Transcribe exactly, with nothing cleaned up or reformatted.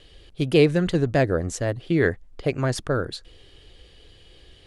He gave them to the beggar and said, "Here, take my spurs."